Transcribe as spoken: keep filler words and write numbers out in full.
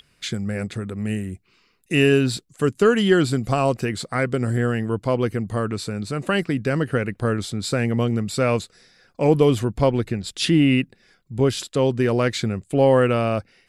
mantra to me is for thirty years in politics, I've been hearing Republican partisans and frankly Democratic partisans saying among themselves, oh, those Republicans cheat. Bush stole the election in Florida.